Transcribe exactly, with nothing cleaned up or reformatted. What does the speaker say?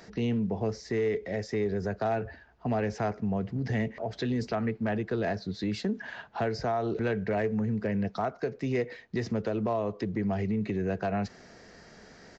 Team बहुत से ऐसे रज़ाकार हमारे साथ मौजूद हैं। ऑस्ट्रेलियन इस्लामिक मेडिकल एसोसिएशन हर साल ब्लड ड्राइव मुहिम का इनेकाद करती है, जिसमें तलबा और तिब्बी माहिरीन की रज़ाकाराना